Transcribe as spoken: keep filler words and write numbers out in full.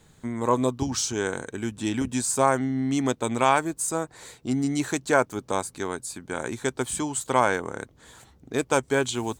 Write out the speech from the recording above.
равнодушие людей. Люди самим это нравится и не, не хотят вытаскивать себя. Их это все устраивает. Это опять же вот